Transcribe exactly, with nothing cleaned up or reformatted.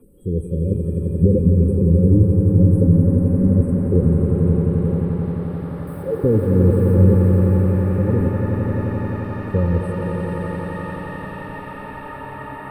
suicide, what it means to me, and something most important. Occasionally, it's like, I don't know, but